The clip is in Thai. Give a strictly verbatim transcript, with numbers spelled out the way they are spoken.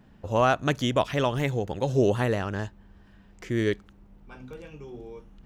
เพราะว่าเมื่อกี้บอกให้ร้องให้โฮผมก็โฮให้แล้วนะคือมันก็ยังดู